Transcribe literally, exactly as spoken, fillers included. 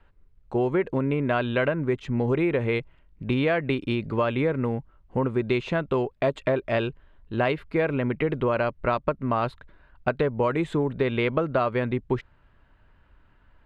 Covid ਉੱਨੀ ਨਾਲ ਲੜਨ ਵਿੱਚ ਮੋਹਰੀ ਰਹੇ D R D E Gwalior ਨੂੰ ਹੁਣ ਵਿਦੇਸ਼ਾਂ ਤੋਂ H L L lifecare limited ਦੁਆਰਾ ਪ੍ਰਾਪਤ ਮਾਸਕ ਅਤੇ ਬਾਡੀ ਸੂਟ ਦੇ ਲੇਬਲ ਦਾਅਵਿਆਂ ਦੀ ਪੁਸ਼ਟੀ